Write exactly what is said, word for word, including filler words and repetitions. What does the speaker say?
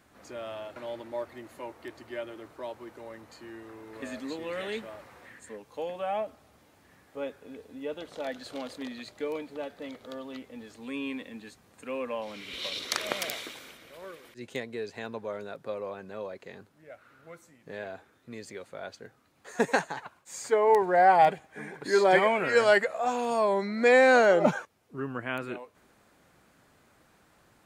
Uh, when all the marketing folk get together, they're probably going to... Uh, Is it a little early? It's a little cold out, but the other side just wants me to just go into that thing early and just lean and just throw it all into the puddle. Yeah. He can't get his handlebar in that puddle. I know I can. Yeah, wussy. Yeah, he needs to go faster. So rad. You're Stoner. like, you're like, oh man. Rumor has it